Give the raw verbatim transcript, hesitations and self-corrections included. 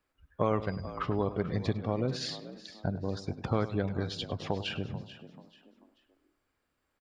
Irvin grew up in Indianapolis and was the third youngest of four children.